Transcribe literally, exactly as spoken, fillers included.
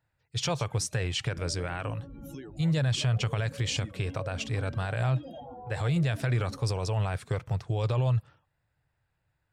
És csatlakozz te is, kedvező áron. Ingyenesen csak a legfrissebb két adást éred már el, de ha ingyen feliratkozol az onlifekör pont hu oldalon,